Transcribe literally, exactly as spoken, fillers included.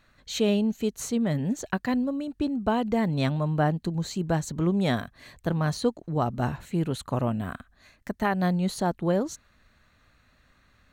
Shane Fitzsimmons akan memimpin badan yang membantu musibah sebelumnya, termasuk wabah virus corona. Ketahanan New South Wales